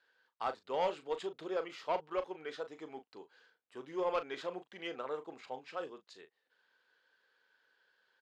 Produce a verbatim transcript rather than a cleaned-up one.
আজ দশ বছর ধরে আমি সব রকম নেশা থেকে মুক্ত, যদিও আমার নেশা মুক্তি নিয়ে নানা রকম সংশয় হচ্ছে।